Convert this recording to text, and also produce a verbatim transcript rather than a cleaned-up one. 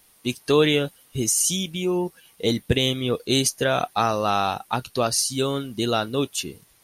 Victoria recibió el premio extra a la actuación de la noche.